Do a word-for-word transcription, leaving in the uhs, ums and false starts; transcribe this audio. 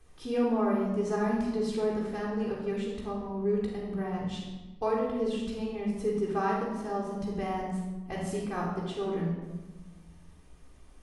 Kiyomori, desiring to destroy the family of Yoshitomo root and branch, ordered his retainers to divide themselves into bands and seek out the children.